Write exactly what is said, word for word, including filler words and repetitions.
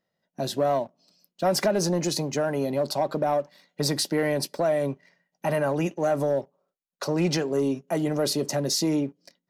as well. John Scott has an interesting journey, and he'll talk about his experience playing at an elite level collegiately at University of Tennessee,